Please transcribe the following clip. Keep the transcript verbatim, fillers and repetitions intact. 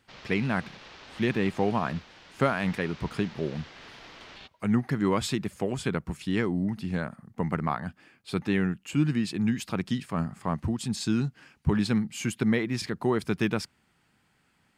planlagt flere dage i forvejen, før angrebet på Krimbruen. Og nu kan vi jo også se, at det fortsætter på fjerde uge, de her bombardementer. Så det er jo tydeligvis en ny strategi fra, fra Putins side, på ligesom systematisk at gå efter det, der